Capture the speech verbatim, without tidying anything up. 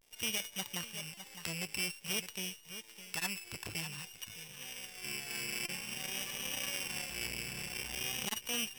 die jetzt noch lachen, damit es wirklich ganz bequem hat. Lasst uns